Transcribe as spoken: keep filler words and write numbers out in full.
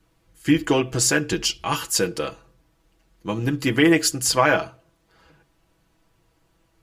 Field Goal Percentage, achtzehnter Man nimmt die wenigsten Zweier.